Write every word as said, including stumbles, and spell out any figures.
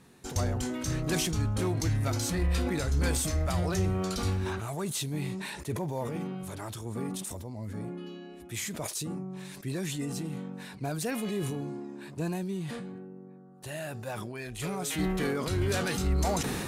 Là, je suis venu au bouleversé, puis là, je me suis parlé. Ah ouais, Timmy, t'es pas barré, va en trouver, tu te feras pas manger. Puis je suis parti, puis là, j'y ai dit, mademoiselle, voulez-vous d'un ami? Tabarouette, j'en suis heureux, elle m'a dit, mon